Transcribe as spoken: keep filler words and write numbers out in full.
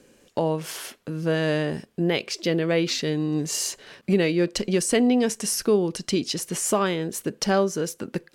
of the next generations. You know, you're t- you're sending us to school to teach us the science that tells us that the